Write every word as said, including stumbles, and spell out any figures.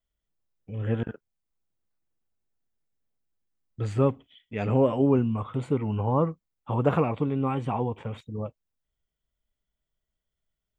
من غير. بالظبط. يعني هو اول ما خسر وانهار، هو دخل على طول لانه عايز يعوض في نفس الوقت.